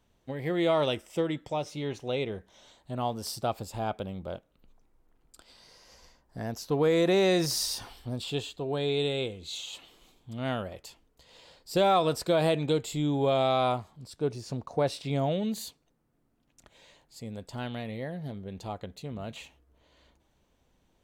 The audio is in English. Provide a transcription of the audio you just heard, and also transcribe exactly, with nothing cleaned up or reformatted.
We're here we are like thirty plus years later and all this stuff is happening, but that's the way it is. That's just the way it is. All right. So let's go ahead and go to uh, let's go to some questions. Seeing the time right here. Haven't been talking too much.